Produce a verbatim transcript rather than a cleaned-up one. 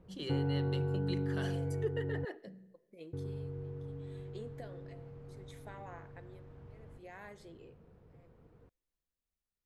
Que é, né, bem complicado. Tem que, tem que. Então, é, deixa eu te falar, a minha primeira viagem,